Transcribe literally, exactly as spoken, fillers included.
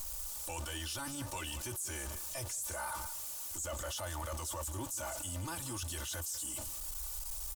Podejrzani politycy ekstra. Zapraszają Radosław Gruca i Mariusz Gierszewski.